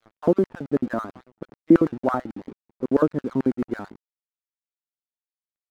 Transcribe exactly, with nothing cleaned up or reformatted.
Homes have been done, but the field is widening. The work has only begun.